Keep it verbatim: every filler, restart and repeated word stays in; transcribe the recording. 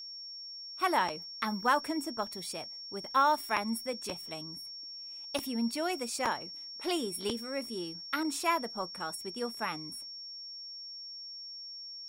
Hello and welcome to Bottleship with our friends the Jifflings. If you enjoy the show, please leave a review and share the podcast with your friends.